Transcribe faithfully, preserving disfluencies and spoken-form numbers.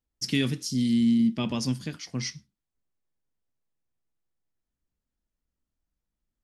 Parce qu'en fait, il... par rapport à son frère, je crois. je-